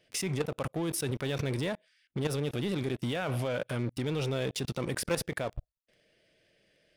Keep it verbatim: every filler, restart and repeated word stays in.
такси где-то паркуется непонятно где. Мне звонит водитель, говорит, я в... Эм, тебе нужно что-то там экспресс-пикап.